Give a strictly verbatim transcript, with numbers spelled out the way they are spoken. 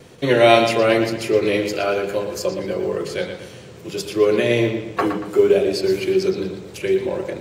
around trying to throw names out and come up with something that works, and we'll just throw a name, do GoDaddy searches and trademark, and